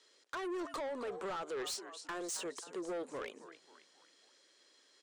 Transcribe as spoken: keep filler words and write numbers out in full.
"I will call my brothers," answered the Wolverine.